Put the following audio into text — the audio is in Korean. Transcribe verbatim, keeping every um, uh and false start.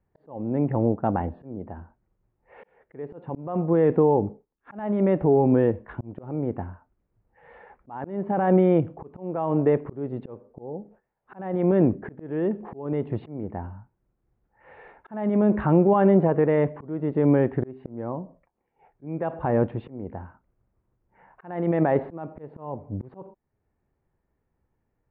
수 없는 경우가 많습니다. 그래서 전반부에도 하나님의 도움을 강조합니다. 많은 사람이 고통 가운데 부르짖었고 하나님은 그들을 구원해 주십니다. 하나님은 간구하는 자들의 부르짖음을 들으시며 응답하여 주십니다. 하나님의 말씀 앞에서 무섭